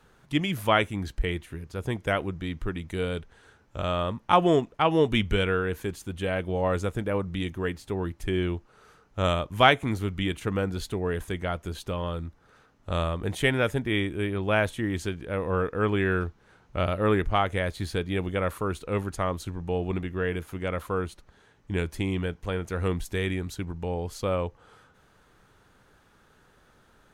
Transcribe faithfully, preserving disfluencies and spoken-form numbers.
Give me Vikings Patriots. I think that would be pretty good. Um, I won't I won't be bitter if it's the Jaguars. I think that would be a great story too. Uh, Vikings would be a tremendous story if they got this done. Um, and Shannon, I think they, they, last year you said, or earlier uh, earlier podcast, you said, you know, we got our first overtime Super Bowl. Wouldn't it be great if we got our first, you know, team at playing at their home stadium Super Bowl? So